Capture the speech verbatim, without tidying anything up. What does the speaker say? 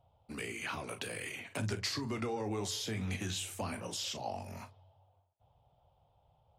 Me, Holiday, and the troubadour will sing his final song.